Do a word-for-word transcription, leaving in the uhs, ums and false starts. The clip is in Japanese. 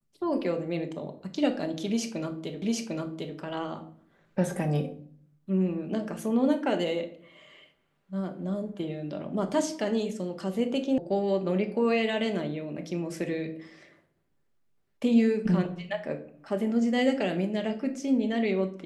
東京で見ると明らかに厳しくなってる、厳しくなってるから、確かに。うん、なんかその中で、な、なんて言うんだろう。まあ確かにその風的なここを乗り越えられないような気もするっていう感じ。うん。なんか風の時代だからみんな楽ちんになるよって